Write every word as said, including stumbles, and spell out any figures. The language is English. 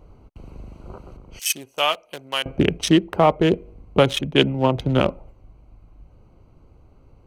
She thought it might be a cheap copy, but she didn't want to know.